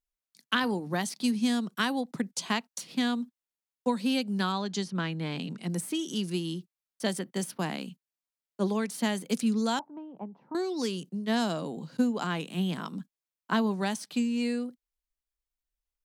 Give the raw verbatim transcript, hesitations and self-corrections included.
I will rescue him. I will protect him, for he acknowledges my name. And the C E V says it this way. The Lord says, if you love me and truly know who I am, I will rescue you